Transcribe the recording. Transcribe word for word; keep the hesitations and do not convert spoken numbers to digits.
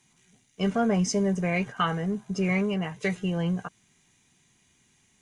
Inflammation is very common during and after healing.